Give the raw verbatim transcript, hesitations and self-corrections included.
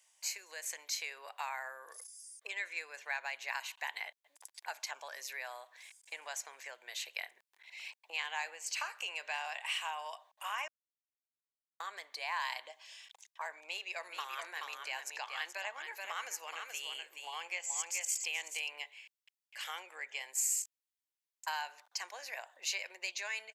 to listen to our interview with Rabbi Josh Bennett of Temple Israel in West Bloomfield, Michigan. And I was talking about how I, mom and dad, or maybe, or maybe mom, or mom, I mean, dad's I mean, gone, dad's but gone, I wonder if mom is one, mom of, the is one of the longest, longest standing congregants of Temple Israel. She, I mean, they joined